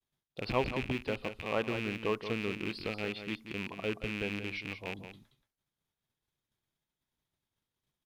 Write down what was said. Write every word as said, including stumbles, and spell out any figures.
Das Hauptgebiet der Verbreitung in Deutschland und Österreich liegt im alpenländischen Raum.